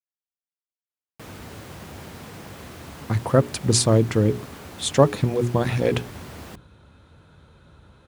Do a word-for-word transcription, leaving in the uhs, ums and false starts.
I crept beside Drake, struck him with my head.